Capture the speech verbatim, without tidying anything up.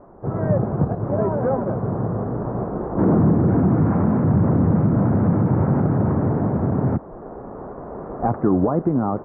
After wiping out